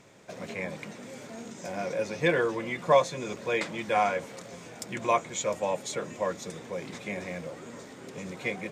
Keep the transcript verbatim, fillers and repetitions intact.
mechanic. Uh, as a hitter, when you cross into the plate and you dive, you block yourself off certain parts of the plate you can't handle, and you can't get